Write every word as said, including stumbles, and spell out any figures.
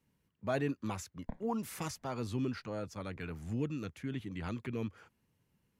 bei den Masken. Unfassbare Summen Steuerzahlergelder wurden natürlich in die Hand genommen,